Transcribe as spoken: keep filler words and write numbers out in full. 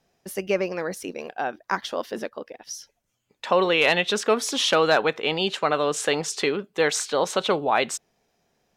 It's the giving and the receiving of actual physical gifts. Totally. And it just goes to show that within each one of those things too, there's still such a wide